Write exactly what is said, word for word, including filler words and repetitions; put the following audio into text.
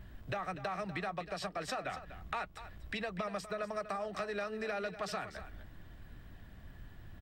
Dahan-dahang binabagtas ang kalsada at pinagmamasdan ng mga taong kanilang nilalagpasan.